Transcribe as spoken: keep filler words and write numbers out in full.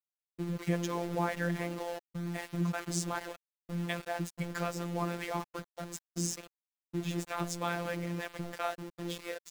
Get to a wider angle, and Clem's smiling, and that's because of one of the awkward cuts in the scene. She's not smiling, and then we cut, and she is.